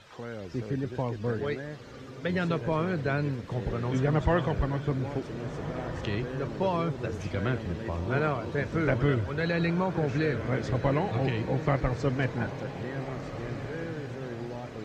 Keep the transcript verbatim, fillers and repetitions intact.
C'est Philippe Forsberg. Oui. Mais il n'y en a pas un, Dan, qu'on prononce. Il n'y en a pas un qu'on prononce comme il faut. OK. Il n'y en a pas un. Ça se dit comment, Philippe Forsberg? Alors, attends un peu. Un peu. On a l'alignement complet. Oui, ce sera pas long. Okay. On, on fait entendre ça maintenant.